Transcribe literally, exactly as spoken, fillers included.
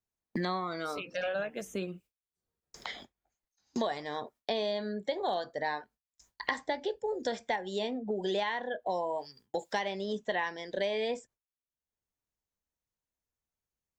No, no. Sí, la verdad que sí. Bueno, em, tengo otra. ¿Hasta qué punto está bien googlear o buscar en Instagram, en redes,